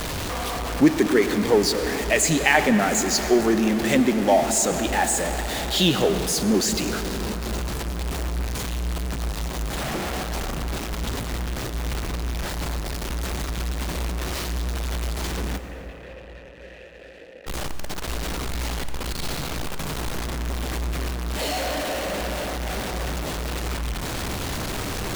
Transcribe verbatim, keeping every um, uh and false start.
With the great composer, as he agonizes over the impending loss of the asset he holds most dear.